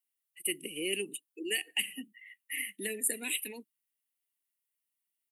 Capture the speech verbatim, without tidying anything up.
هتدّيها له مش لأ. لو سمحت ممكن